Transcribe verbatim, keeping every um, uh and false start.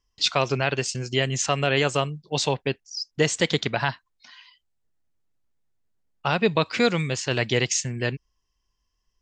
geç kaldı neredesiniz diyen insanlara yazan o sohbet destek ekibi. Ha, abi bakıyorum mesela gereksinimlerine.